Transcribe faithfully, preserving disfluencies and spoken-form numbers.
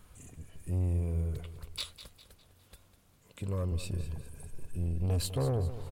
Et euh, qui l'a mis Nestor,